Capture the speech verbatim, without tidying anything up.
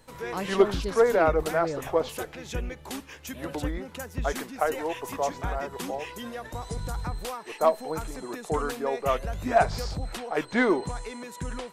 He looked straight at him and asked the question, "Do you believe I can tightrope across the Niagara Falls?" Without blinking, the reporter yelled out, "Yes, I do."